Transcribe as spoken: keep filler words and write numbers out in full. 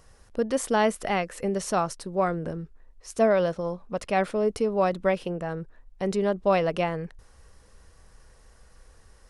Put the sliced eggs in the sauce to warm them. Stir a little, but carefully to avoid breaking them, and do not boil again.